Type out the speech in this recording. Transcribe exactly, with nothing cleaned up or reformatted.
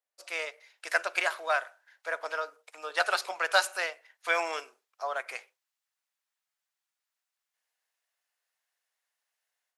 que, que tanto quería jugar, pero cuando, lo, cuando ya te los completaste fue un ¿ahora qué?